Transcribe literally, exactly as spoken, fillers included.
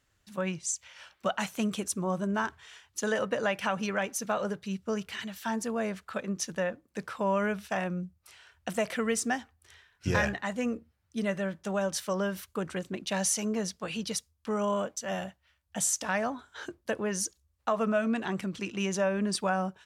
voice. But I think it's more than that. It's a little bit like how he writes about other people. He kind of finds a way of cutting to the the core of um, of their charisma. Yeah. And I think, you know, the, the world's full of good rhythmic jazz singers, but he just brought a, a style that was of a moment and completely his own as well.